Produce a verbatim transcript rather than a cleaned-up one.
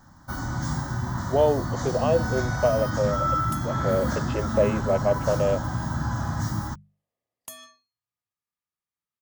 Well, because I'm in quite like a like a, a gym phase, like I'm trying to